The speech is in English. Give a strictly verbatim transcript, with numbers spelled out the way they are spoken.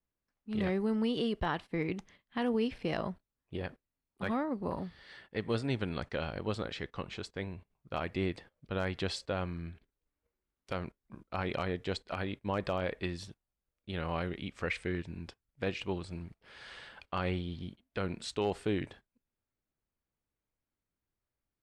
You yeah. know, when we eat bad food, how do we feel? Yeah. Like, horrible. It wasn't even like a, it wasn't actually a conscious thing that I did, but I just um don't, I, I just, I, my diet is, you know, I eat fresh food and vegetables, and I don't store food.